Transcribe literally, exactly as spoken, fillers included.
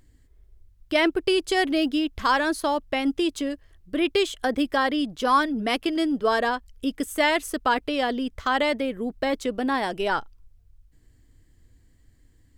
केम्पटी झरने गी ठारां सौ पैंत्ती च ब्रिटिश अधिकारी जान मेकिनन द्वारा इक सैर सपाटे आह्‌ली थाह्‌रै दे रूपै च बनाया गेआ।